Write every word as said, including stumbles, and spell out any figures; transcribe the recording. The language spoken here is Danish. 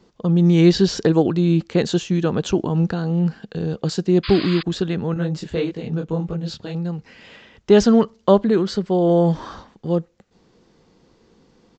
Og min nieces alvorlige cancersygdom af to omgange, øh, og så det at bo i Jerusalem under intifadaen med bomberne sprængende om. Det er sådan nogle oplevelser, hvor, hvor